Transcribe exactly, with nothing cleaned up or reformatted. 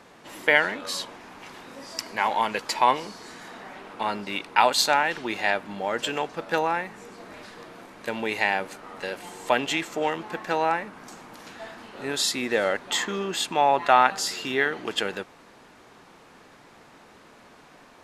pharynx. Now on the tongue, on the outside we have marginal papillae. Then we have the fungiform papillae. You'll see there are two small dots here, which are the